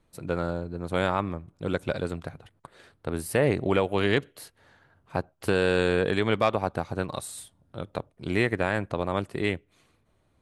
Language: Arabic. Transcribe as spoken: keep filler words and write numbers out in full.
ده انا ده انا ثانويه عامه، يقول لك لا لازم تحضر. طب ازاي؟ ولو غبت هت اليوم اللي بعده هت... هتنقص. طب ليه يا جدعان؟ طب انا عملت ايه؟